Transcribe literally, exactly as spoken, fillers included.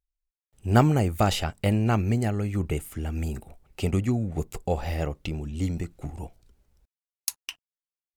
Nam Naivasha en nam minyalo yude flamingo, kendo jowuoth ohero timo limbe kuro.